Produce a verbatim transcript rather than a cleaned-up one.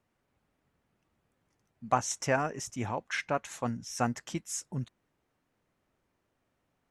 Basseterre ist die Hauptstadt von Sankt Kitts und